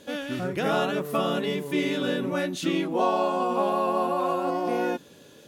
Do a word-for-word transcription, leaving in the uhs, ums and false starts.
I got a funny feeling when she walked.